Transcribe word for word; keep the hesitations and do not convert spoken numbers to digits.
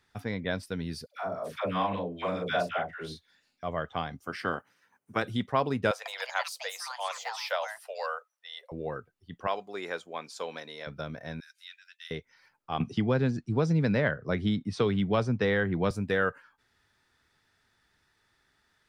Nothing against him. He's uh, phenomenal, one of the best actors of our time, for sure. But he probably doesn't even have space on his shelf for the award. He probably has won so many of them, and at the end of the day, um, he wasn't. He wasn't even there. Like he, so he wasn't there. He wasn't there.